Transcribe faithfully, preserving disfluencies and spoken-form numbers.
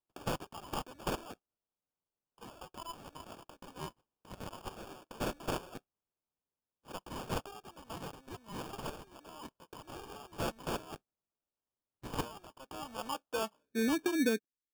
皆さんで